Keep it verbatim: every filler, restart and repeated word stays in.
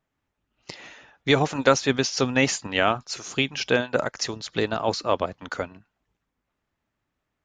Wir hoffen, dass wir bis zum nächsten Jahr zufriedenstellende Aktionspläne ausarbeiten können.